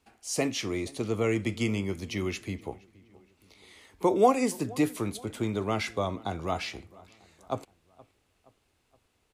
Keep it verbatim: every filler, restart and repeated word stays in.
centuries to the very beginning of the Jewish people. But what is the difference between the Rashbam and Rashi?